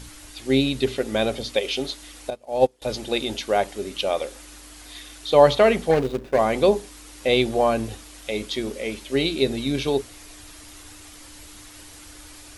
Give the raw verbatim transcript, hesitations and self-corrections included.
three different manifestations that all pleasantly interact with each other. So our starting point is a triangle, A one, A two, A three, in the usual